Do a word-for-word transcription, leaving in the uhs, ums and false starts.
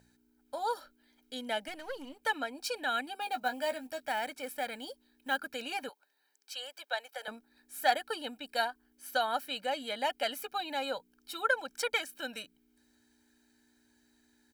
ఓహ్! ఈ నగను ఇంత మంచి నాణ్యమైన బంగారంతో తయారు చేస్తారని నాకు తెలియదు. చేతి పనితనం, సరకు ఎంపిక సాఫీగా ఎలా కలిసిపోయినాయో చూడ ముచ్చటేస్తుంది.